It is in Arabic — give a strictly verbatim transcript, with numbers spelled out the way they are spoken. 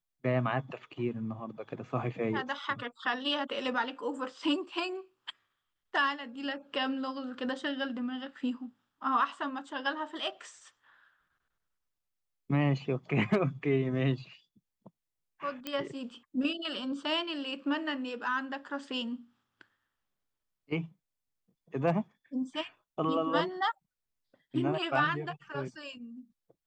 جاية معايا التفكير النهاردة كده صاحي فايق. هضحكك، خليها تقلب عليك اوفر ثينكينج. تعالى اديلك كام لغز كده، شغل دماغك فيهم. اهو احسن ما تشغلها في الاكس. ماشي اوكي اوكي ماشي. خد دي يا سيدي. مين الانسان اللي يتمنى ان يبقى عندك راسين؟ ايه ايه ده؟ انسان الله الله. يتمنى ان انا ان يبقى يبقى عندي عندك رصيد. راسين.